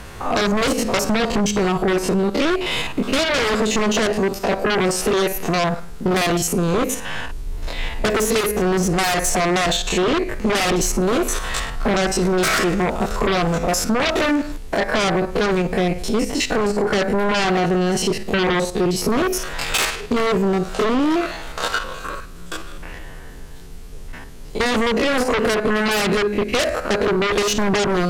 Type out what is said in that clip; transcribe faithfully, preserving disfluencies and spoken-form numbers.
вместе посмотрим, что находится внутри. И первое, я хочу начать вот с такого средства для ресниц. Это средство называется Lash Trick для ресниц. Давайте вместе его откроем и посмотрим. Такая вот тоненькая кисточка, насколько я понимаю, надо наносить по росту ресниц. И внутри, и внутри, насколько я понимаю, идет пипетка, которая будет очень удобно